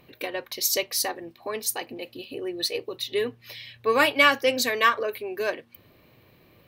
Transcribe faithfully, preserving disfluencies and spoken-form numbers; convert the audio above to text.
get up to six, seven points like Nikki Haley was able to do. But right now, things are not looking good.